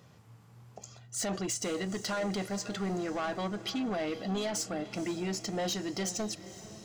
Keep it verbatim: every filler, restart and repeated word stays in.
Simply stated, the time difference between the arrival of the P wave and the S wave can be used to measure the distance